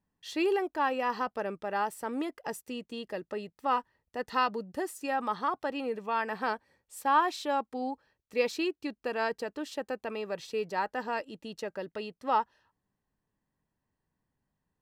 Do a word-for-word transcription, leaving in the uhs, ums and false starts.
श्रीलङ्कायाः परम्परा सम्यक् अस्तीति कल्पयित्वा, तथा बुद्धस्य महापरिनिर्वाणः सा.श.पू. त्र्यशीत्युत्तर चतुःशत तमे वर्षे जातः इति च कल्पयित्वा